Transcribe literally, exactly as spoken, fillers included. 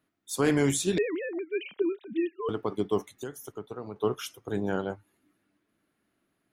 Своими усилиями подготовки текста, который мы только что приняли.